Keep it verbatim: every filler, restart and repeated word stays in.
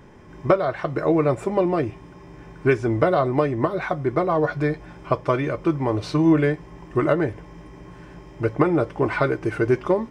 بلع الحبة أولا ثم المي. لازم بلع المي مع الحبة بلعة وحدة، هالطريقة بتضمن السهولة والأمان. بتمنى تكون حلقتي فادتكم.